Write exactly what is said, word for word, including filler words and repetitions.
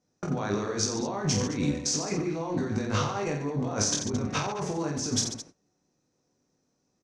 Rottweiler is a large breed, slightly longer than high and robust, with a powerful and substantial